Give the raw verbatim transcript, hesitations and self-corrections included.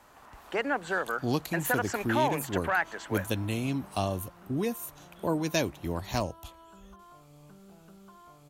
Get an observer looking and set up some cones to practice with. With the name of With or Without Your Help.